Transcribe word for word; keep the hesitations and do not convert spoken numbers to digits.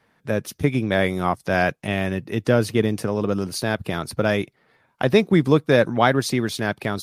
that's piggybacking off that, and it, it does get into a little bit of the snap counts. But I, I think we've looked at wide receiver snap counts